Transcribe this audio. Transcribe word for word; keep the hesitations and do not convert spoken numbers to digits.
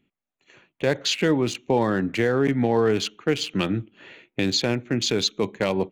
Dexter was born Jerry Morris Chrisman in San Francisco, California.